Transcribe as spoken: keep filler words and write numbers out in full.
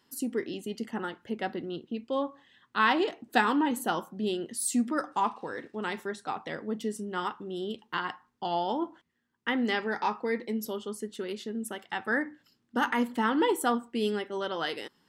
super easy to kind of like pick up and meet people. I found myself being super awkward when I first got there, which is not me at all. I'm never awkward in social situations, like, ever. But I found myself being, like, a little, like,